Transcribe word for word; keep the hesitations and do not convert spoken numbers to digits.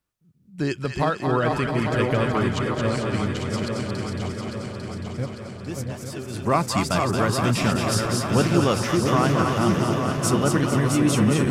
The the part where I think we take umbrage. This episode is brought to you by Progressive Insurance. Whether you love true crime or comedy, celebrity interviews or news,